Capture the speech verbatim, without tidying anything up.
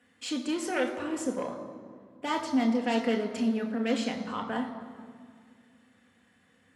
Should do so if possible. That meant if I could obtain your permission, Papa.